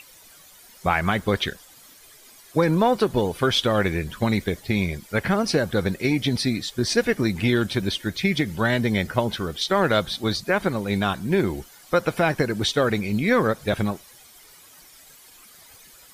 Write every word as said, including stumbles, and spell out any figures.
by Mike Butcher. When Multiple first started in twenty fifteen, the concept of an agency specifically geared to the strategic branding and culture of startups was definitely not new, but the fact that it was starting in Europe definitely